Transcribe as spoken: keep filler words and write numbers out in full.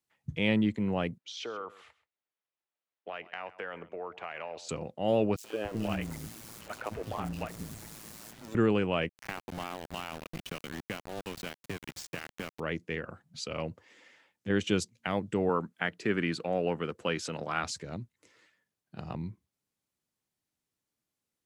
and you can like surf like out there on the board tide also, all within like a couple miles, like literally like half a mile, a mile of each other. You've got all those activities stacked up right there. So there's just outdoor activities all over the place in Alaska. Um,